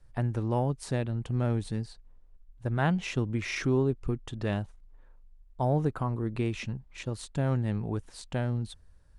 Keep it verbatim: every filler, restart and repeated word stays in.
And the Lord said unto Moses, The man shall be surely put to death. All the congregation shall stone him with stones.